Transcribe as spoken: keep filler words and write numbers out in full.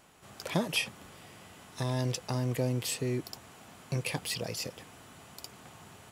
patch, and I'm going to encapsulate it.